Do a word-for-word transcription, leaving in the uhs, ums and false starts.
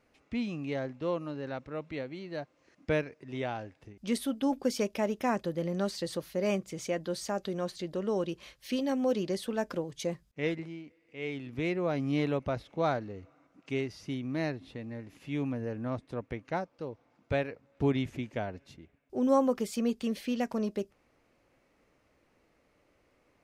spinghi al dono della propria vita per gli altri. Gesù dunque si è caricato delle nostre sofferenze, si è addossato i nostri dolori fino a morire sulla croce. Egli è il vero agnello pasquale che si immerge nel fiume del nostro peccato per purificarci. Un uomo che si mette in fila con i peccati.